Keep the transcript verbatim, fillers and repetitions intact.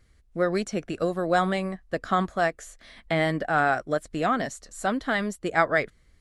where we take the overwhelming, the complex, and uh, let's be honest, sometimes the outright